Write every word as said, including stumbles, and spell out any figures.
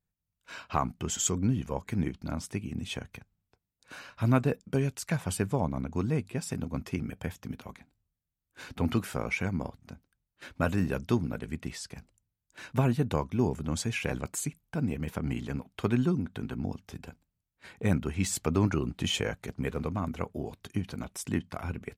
Hampus såg nyvaken ut när han steg in i köket. Han hade börjat skaffa sig vanan att gå och lägga sig någon timme på eftermiddagen. De tog för sig av maten. Maria donade vid disken. Varje dag lovade hon sig själv att sitta ner med familjen och ta det lugnt under måltiden. Ändå hispade hon runt i köket medan de andra åt utan att sluta arbeta.